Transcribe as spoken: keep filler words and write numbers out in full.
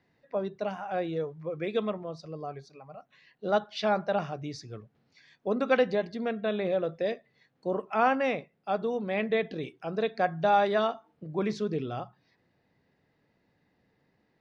ಪವಿತ್ರ ಪೈಗಂಬರ್ ಮೊಹಮ್ಮದ್ ಸಲ್ಲಲ್ಲಾಹು ಅಲೈಹಿ ವಸಲ್ಲಮರ ಲಕ್ಷಾಂತರ ಹದೀಸ್ಗಳು. ಒಂದು ಕಡೆ ಜಡ್ಜ್ಮೆಂಟ್ನಲ್ಲಿ ಹೇಳುತ್ತೆ ಕುರ್ಆನೇ ಅದು ಮ್ಯಾಂಡೇಟ್ರಿ ಅಂದರೆ ಕಡ್ಡಾಯಗೊಳಿಸುವುದಿಲ್ಲ,